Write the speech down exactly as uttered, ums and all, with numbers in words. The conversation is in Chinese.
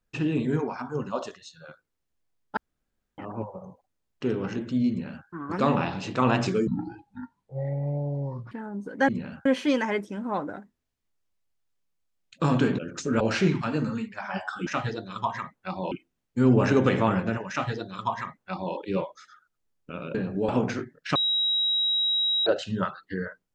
确定，因为我还没有了解这些。然后，对，我是第一年，我啊，那刚来，是刚来几个月，哦，这样子，但一年。是适应的还是挺好的。嗯，对的，然后适应环境能力应该还可以。上学在南方上，然后因为我是个北方人，但是我上学在南方上，然后又呃，对我后只上的挺远的，就是